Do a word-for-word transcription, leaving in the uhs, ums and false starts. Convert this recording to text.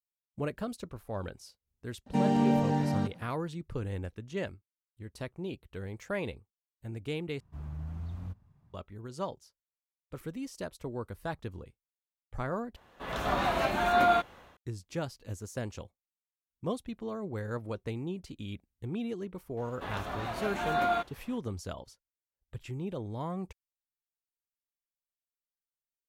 When it comes to performance, there's plenty of focus on the hours you put in at the gym, your technique during training, and the game day up your results. But for these steps to work effectively, priority is just as essential. Most people are aware of what they need to eat immediately before or after exertion to fuel themselves, but you need a long-term